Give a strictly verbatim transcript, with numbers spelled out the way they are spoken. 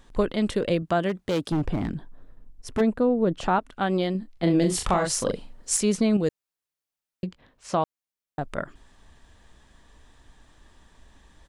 Put into a buttered baking pan. Sprinkle with chopped onion and minced parsley, seasoning with salt and pepper.